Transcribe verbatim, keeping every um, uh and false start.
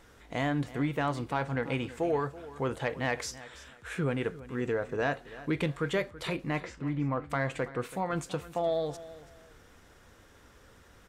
and three thousand five hundred eighty-four for the Titan X. Phew, I need a breather after that. We can project Titan X three D Mark Firestrike performance to fall